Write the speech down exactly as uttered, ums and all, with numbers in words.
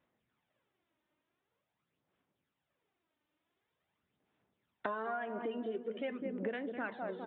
Ah, entendi. Porque grande parte dos